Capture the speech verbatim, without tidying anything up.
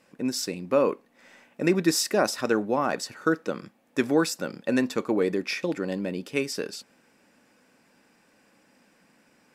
in the same boat, and they would discuss how their wives had hurt them, divorced them, and then took away their children in many cases.